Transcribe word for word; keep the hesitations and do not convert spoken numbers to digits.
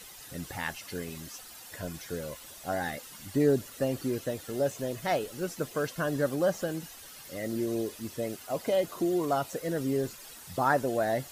and patch dreams come true. Alright, dude, thank you. Thanks for listening. Hey, if this is the first time you've ever listened, and you, you think, okay, cool, lots of interviews. By the way,